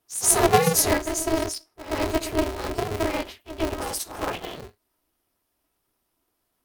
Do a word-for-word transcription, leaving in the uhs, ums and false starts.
Subway services run between London Bridge and West Croydon.